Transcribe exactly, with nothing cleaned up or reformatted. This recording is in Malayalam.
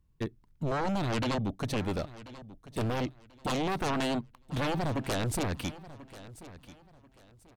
മൂന്ന് റൈഡുകൾ ബുക്ക് ചെയ്തതാ. എന്നാൽ എല്ലാ തവണയും ഡ്രൈവർ അത് ക്യാൻസൽ ആക്കി.